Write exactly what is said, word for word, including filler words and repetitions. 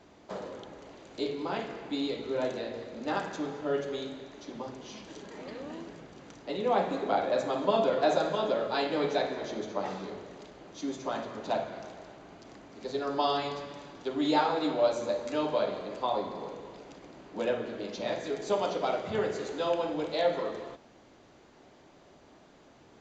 It might be a good idea not to encourage me too much. And you know, I think about it, as my mother, as a mother, I know exactly what she was trying to do. She was trying to protect me. Because in her mind, the reality was that nobody in Hollywood would ever give me a chance. It was so much about appearances. No one would ever